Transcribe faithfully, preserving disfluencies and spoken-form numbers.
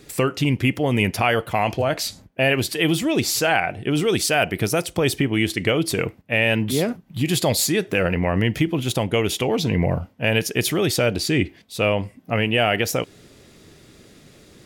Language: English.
thirteen people in the entire complex. And it was it was really sad. It was really sad because that's a place people used to go to. And yeah. you just don't see it there anymore. I mean, people just don't go to stores anymore. And it's it's really sad to see. So, I mean, yeah, I guess that